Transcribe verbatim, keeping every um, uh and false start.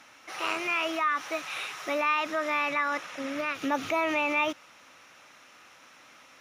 है यहाँ पे मलाई वगैरह होती है, मगर मैंने